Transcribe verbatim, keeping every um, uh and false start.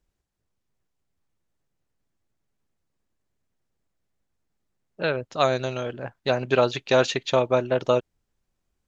Evet, aynen öyle. Yani birazcık gerçekçi haberler daha